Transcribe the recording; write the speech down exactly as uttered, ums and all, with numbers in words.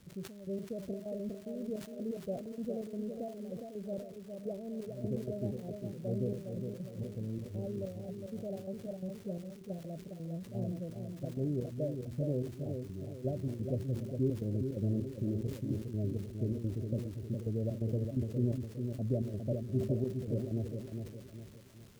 ci sono venuti a trovare in studio, saluto Angelo Cominciano e Cesare Gianni Giovanni allora tutta la conferenza la prima Angelo parlo io beh sarei la di questa chiesa abbiamo fatto tutto questo